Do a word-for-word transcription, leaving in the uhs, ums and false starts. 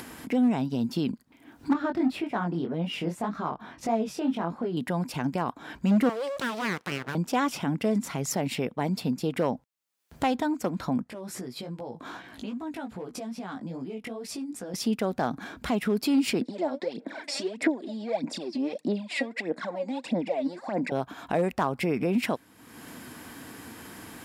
仍然严峻。曼哈顿区长李文十三号在线上会议中强调，民众应该要打完加强针才算是完全接种。拜登总统周四宣布，联邦政府将向纽约州、新泽西州等派出军事医疗队，协助医院解决因收治 COVID 十九 染疫患者而导致人手